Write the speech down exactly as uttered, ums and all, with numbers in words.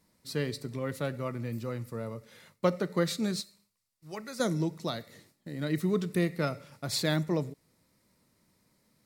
say is to glorify God and enjoy Him forever. But the question is, what does that look like? You know, if we were to take a, a sample of